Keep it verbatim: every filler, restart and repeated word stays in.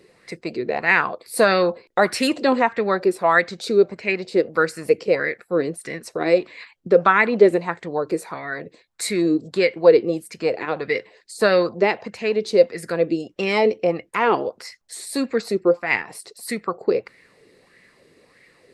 to figure that out. So our teeth don't have to work as hard to chew a potato chip versus a carrot, for instance, right? The body doesn't have to work as hard to get what it needs to get out of it. So that potato chip is going to be in and out super, super fast, super quick.